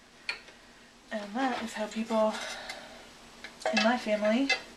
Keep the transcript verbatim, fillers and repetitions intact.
And that is how people in my family